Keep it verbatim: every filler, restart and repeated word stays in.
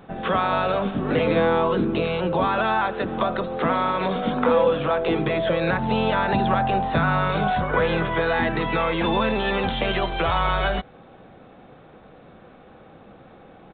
Problem, nigga, I was getting guala, I said fuck a problem. I was rocking bitch when I see y'all niggas rocking times. When you feel like this, no, you wouldn't even change your flaws.